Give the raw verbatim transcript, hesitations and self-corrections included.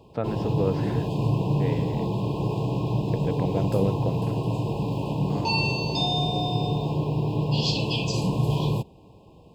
son esos juegos que, que te pongan todo en contra.